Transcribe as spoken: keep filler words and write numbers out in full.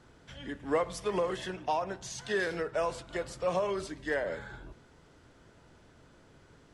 It rubs the lotion on its skin or else it gets the hose again.